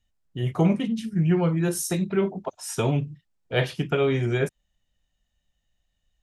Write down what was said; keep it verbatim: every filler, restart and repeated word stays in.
E como que a gente vivia uma vida sem preocupação? Eu acho que talvez